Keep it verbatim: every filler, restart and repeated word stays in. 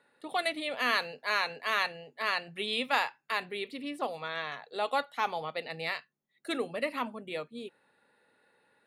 ทุกคนในทีมอ่านอ่านอ่านอ่านบรีฟอ่ะอ่านบรีฟที่พี่ส่งมาแล้วก็ทำออกมาเป็นอันเนี้ยคือหนูไม่ได้ทำคนเดียวพี่